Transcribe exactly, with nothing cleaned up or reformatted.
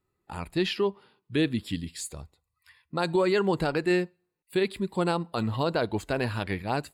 ارتش رو به ویکیلیکس داد. مگوایر معتقده فکر میکنم آنها در گفتن حقیقت